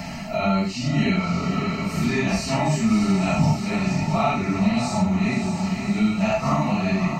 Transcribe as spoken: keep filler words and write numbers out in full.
euh, qui euh, faisait la science, le, la porte vers les étoiles, le moyen s'envoler d'atteindre les